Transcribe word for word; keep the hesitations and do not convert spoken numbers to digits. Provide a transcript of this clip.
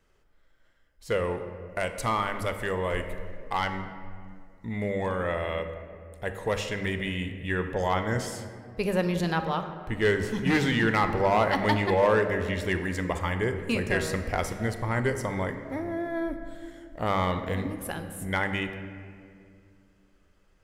So at times I feel like I'm more, uh, I question maybe your blahness. Because I'm usually not blah. Because usually you're not blah, and when you are, there's usually a reason behind it. Like totally. There's some passiveness behind it. So I'm like, eh. Um, and that makes sense. ninety